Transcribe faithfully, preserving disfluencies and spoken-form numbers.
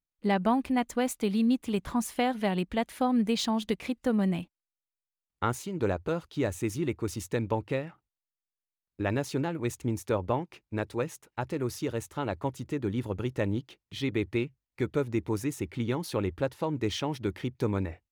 La banque NatWest limite les transferts vers les plateformes d'échange de crypto-monnaies. Un signe de la peur qui a saisi l'écosystème bancaire ? La National Westminster Bank, NatWest, a-t-elle aussi restreint la quantité de livres britanniques, G B P, que peuvent déposer ses clients sur les plateformes d'échange de crypto-monnaies ?